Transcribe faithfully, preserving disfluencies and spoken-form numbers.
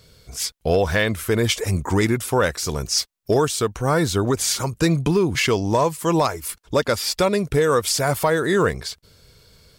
All hand-finished and graded for excellence. Or surprise her with something blue she'll love for life, like a stunning pair of sapphire earrings.